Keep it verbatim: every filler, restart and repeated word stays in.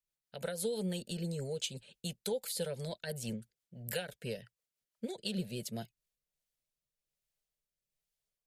Образованный или не очень, итог все равно один — гарпия. Ну или ведьма.